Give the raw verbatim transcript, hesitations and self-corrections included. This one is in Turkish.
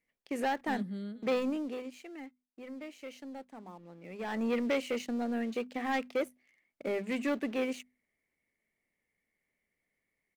Ki Hı zaten hı. beynin gelişimi yirmi beş yaşında tamamlanıyor. Yani yirmi beş yaşından önceki herkes e, vücudu geliş